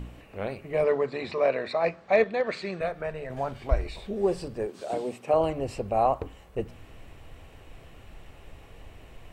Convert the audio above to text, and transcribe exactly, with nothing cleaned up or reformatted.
right. together with these letters. I, I have never seen that many in one place. Who was it that I was telling this about? That